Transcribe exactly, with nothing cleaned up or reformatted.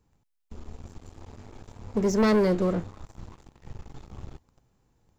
Безманная дура.